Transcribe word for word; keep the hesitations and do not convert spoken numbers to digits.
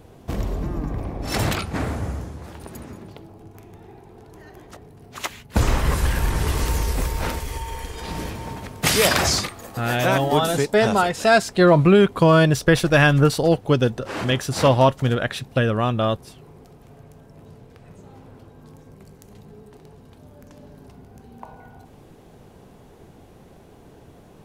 Yes. I that don't want to spend perfect. my Saskia on blue coin, especially with the hand this awkward that makes it so hard for me to actually play the round out.